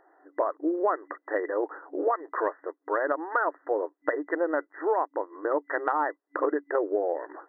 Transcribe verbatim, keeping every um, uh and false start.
But one potato, one crust of bread, a mouthful of bacon, and a drop of milk, and I put it to warm.